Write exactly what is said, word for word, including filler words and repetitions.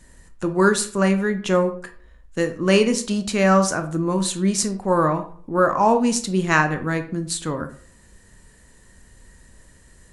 the worst flavored joke, the latest details of the most recent quarrel were always to be had at Reichman's store.